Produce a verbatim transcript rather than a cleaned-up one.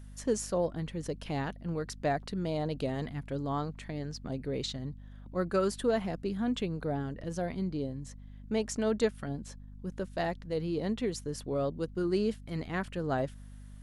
His soul enters a cat and works back to man again after long transmigration, or goes to a happy hunting ground as our Indians, makes no difference with the fact that he enters this world with belief in afterlife